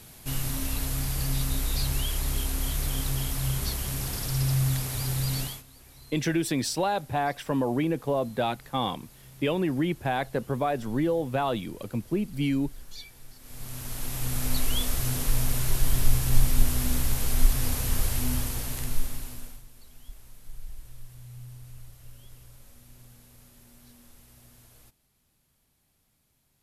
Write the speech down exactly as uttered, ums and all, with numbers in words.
Introducing Slab Packs from arena club dot com, the only repack that provides real value, a complete view.